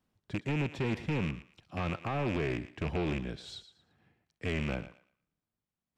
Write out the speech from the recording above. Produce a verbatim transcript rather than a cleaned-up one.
to imitate Him on our way to holiness. Amen.